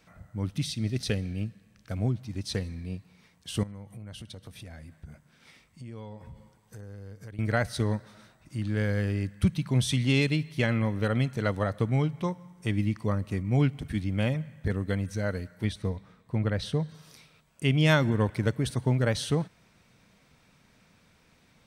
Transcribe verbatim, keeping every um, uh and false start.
moltissimi decenni, da molti decenni, sono un associato F I A I P. Io eh, ringrazio il, tutti i consiglieri che hanno veramente lavorato molto, e vi dico anche molto più di me, per organizzare questo congresso, e mi auguro che da questo congresso